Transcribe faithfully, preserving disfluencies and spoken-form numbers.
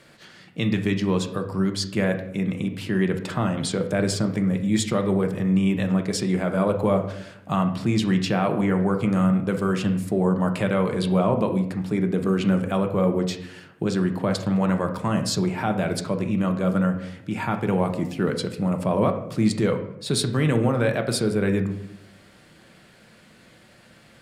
individuals or groups get in a period of time. So if that is something that you struggle with and need, and like I said, you have Eloqua, um, please reach out. We are working on the version for Marketo as well, but we completed the version of Eloqua, which was a request from one of our clients. So we have that. It's called the Email Governor. Be happy to walk you through it. So if you want to follow up, please do. So Sabrina, one of the episodes that I did